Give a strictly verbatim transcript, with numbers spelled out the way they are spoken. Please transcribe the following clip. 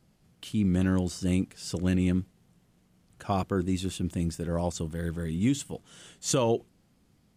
key minerals, zinc, selenium, copper. These are some things that are also very, very useful. So